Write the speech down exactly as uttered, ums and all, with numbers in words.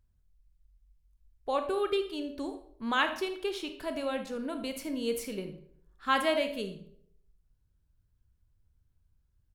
পটৌডি কিন্তু মার্চেন্টকে শিক্ষা দেওয়ার জন্য বেছে নিয়েছিলেন হাজারেকেই